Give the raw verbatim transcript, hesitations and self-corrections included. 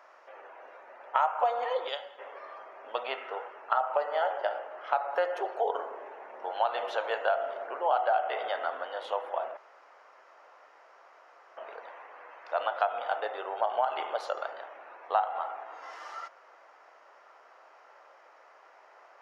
Apanya aja begitu, apanya aja, hatta cukur. Bu Malim Sabiadabi dulu ada adiknya namanya Sofwan. Karena kami ada di rumah Mu'alim masalahnya lama.